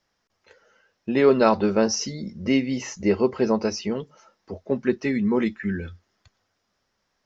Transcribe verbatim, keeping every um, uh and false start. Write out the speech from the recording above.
Léonard de Vinci dévisse des représentations pour compléter une molécule.